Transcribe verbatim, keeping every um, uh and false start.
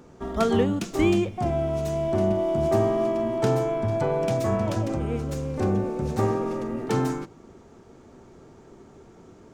pollute the air.